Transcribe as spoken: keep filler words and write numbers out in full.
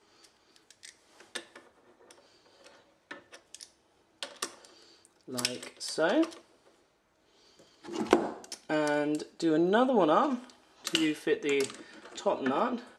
like so, and do another one up to fit the top nut